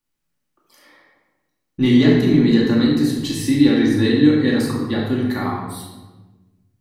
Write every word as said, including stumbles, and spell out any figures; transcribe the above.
Negli attimi immediatamente successivi al risveglio era scoppiato il caos.